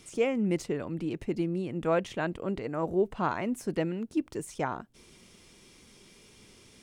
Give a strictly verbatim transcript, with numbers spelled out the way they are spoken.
offiziellen Mittel, um die Epidemie in Deutschland und in Europa einzudämmen, gibt es ja.